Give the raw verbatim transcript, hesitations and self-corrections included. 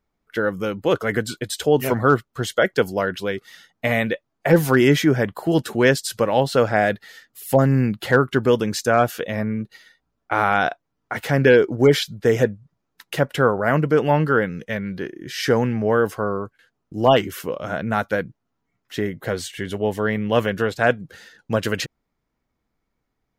of the book. Like it's, it's told yeah. from her perspective largely. And every issue had cool twists, but also had fun character building stuff. And uh, I kind of wish they had kept her around a bit longer and, and shown more of her life. Uh, not that she, because she's a Wolverine love interest, had much of a